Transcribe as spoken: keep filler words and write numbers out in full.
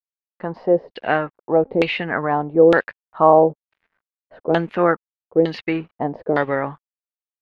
consist of rotation around York, Hull, Scunthorpe, Grimsby and Scarborough.